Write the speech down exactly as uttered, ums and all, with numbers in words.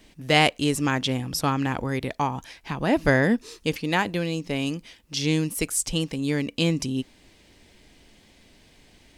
that is my jam. So I'm not worried at all. However, if you're not doing anything June sixteenth and you're in Indy,